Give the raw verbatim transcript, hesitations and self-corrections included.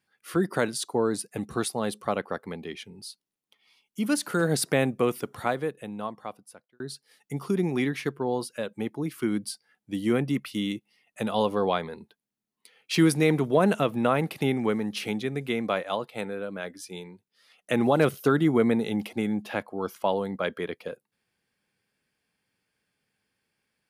free credit scores, and personalized product recommendations. Eva's career has spanned both the private and nonprofit sectors, including leadership roles at Maple Leaf Foods, the U N D P, and Oliver Wyman. She was named one of nine Canadian women changing the game by Elle Canada magazine, and one of thirty women in Canadian tech worth following by BetaKit.